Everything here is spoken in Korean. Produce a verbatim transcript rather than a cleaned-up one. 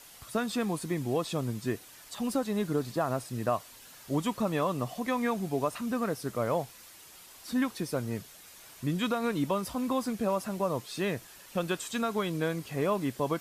부산시의 모습이 무엇이었는지 청사진이 그려지지 않았습니다. 오죽하면 허경영 후보가 삼 등을 했을까요? 칠육칠사님, 민주당은 이번 선거 승패와 상관없이 현재 추진하고 있는 개혁 입법을